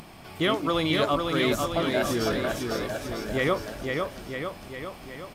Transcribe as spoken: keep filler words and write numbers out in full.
You don't really need to upgrade. Yeah, yo, yeah, yo, yeah, yo, yeah, yo, yeah, yo.